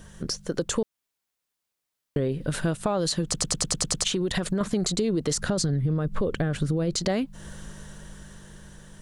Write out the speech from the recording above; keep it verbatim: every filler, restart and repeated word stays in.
that the tour of her father's hotel, she would have nothing to do with this cousin whom I put out of the way today?